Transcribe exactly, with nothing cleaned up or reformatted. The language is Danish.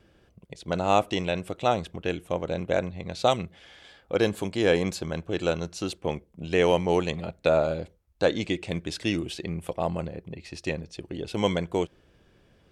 Så man har haft en eller anden forklaringsmodel for, hvordan verden hænger sammen, og den fungerer indtil man på et eller andet tidspunkt laver målinger, der, der ikke kan beskrives inden for rammerne af den eksisterende teori. Og så må man gå